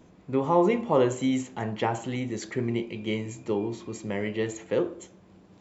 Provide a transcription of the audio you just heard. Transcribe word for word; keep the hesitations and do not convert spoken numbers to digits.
Do housing policies unjustly discriminate against those whose marriages failed?